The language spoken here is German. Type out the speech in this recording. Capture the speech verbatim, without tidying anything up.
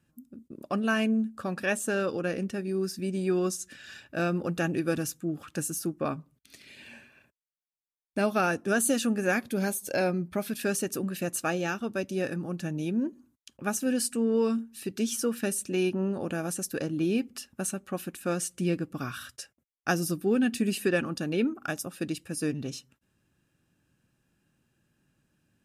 Online-Kongresse oder Interviews, Videos ähm, und dann über das Buch. Das ist super. Laura, du hast ja schon gesagt, du hast ähm, Profit First jetzt ungefähr zwei Jahre bei dir im Unternehmen. Was würdest du für dich so festlegen oder was hast du erlebt? Was hat Profit First dir gebracht? Also sowohl natürlich für dein Unternehmen als auch für dich persönlich.